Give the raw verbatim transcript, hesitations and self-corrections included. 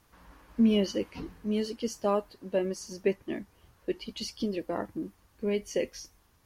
Music: Music is taught by Missus Bittner, who teaches kindergarten, grade six.